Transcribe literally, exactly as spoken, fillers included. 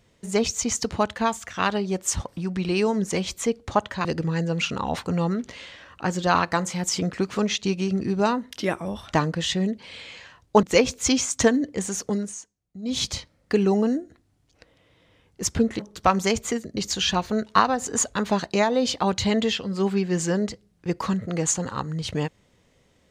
sechzigste Podcast, gerade jetzt Jubiläum, sechzig Podcasts gemeinsam schon aufgenommen. Also da ganz herzlichen Glückwunsch dir gegenüber. Dir auch. Dankeschön. Und sechzigsten ist es uns nicht gelungen, es pünktlich beim sechzehnten nicht zu schaffen, aber es ist einfach ehrlich, authentisch und so wie wir sind. Wir konnten gestern Abend nicht mehr.